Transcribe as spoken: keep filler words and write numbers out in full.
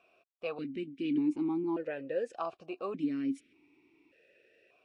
There were big gainers among all-rounders after the O D Is.